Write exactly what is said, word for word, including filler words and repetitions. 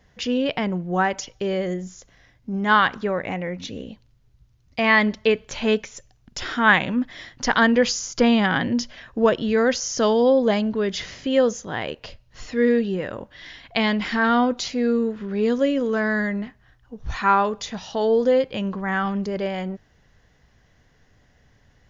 and what is not your energy. And it takes time to understand what your soul language feels like through you and how to really learn how to hold it and ground it in.